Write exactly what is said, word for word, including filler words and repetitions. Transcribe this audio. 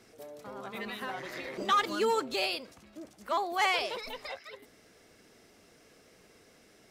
Uh, what do you mean not again? Not you again! Go away!